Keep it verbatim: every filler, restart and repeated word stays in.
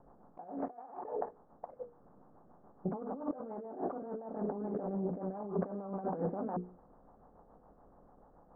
Busco también recorrer la República Mexicana buscando a una persona.